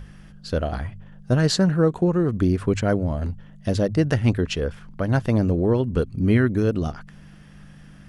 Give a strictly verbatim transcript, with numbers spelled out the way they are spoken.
said I. Then I sent her a quarter of beef, which I won, as I did the handkerchief, by nothing in the world but mere good luck.